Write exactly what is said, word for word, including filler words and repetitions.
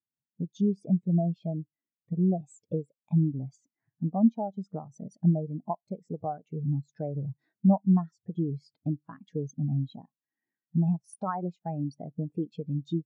Reduce inflammation. The list is endless. And Bond Charger's glasses are made in optics laboratories in Australia, not mass-produced in factories in Asia. And they have stylish frames that have been featured in G